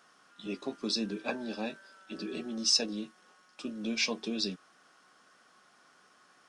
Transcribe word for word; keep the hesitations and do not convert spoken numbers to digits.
Il est composé de Amy Ray et de Émilie Saliers, toutes deux chanteuses et.